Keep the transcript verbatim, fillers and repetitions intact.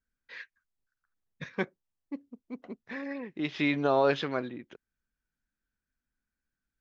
Y si no, ese maldito.